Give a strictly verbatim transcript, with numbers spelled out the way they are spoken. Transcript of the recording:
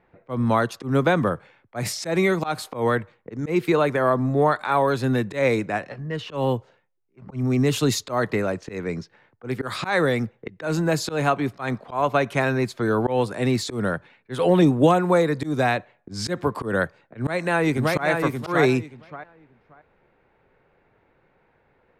from March through November. By setting your clocks forward, it may feel like there are more hours in the day, that initial, when we initially start daylight savings. But if you're hiring, it doesn't necessarily help you find qualified candidates for your roles any sooner. There's only one way to do that, ZipRecruiter. And right now you can right try it for free.